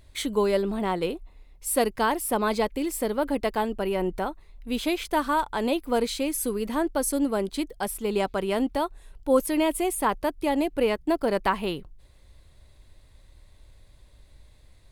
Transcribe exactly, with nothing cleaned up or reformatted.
श्री गोयल म्हणाले, सरकार समाजातील सर्व घटकांपर्यंत, विशेषतः अनेक वर्षे सुविधांपासून वंचित असलेल्यापर्यंत पोचण्याचे सातत्याने प्रयत्न करत आहे.